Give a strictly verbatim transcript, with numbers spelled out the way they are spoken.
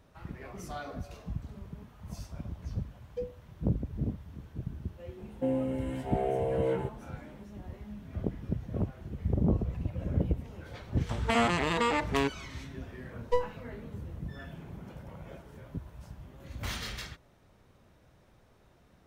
They got the silencer on.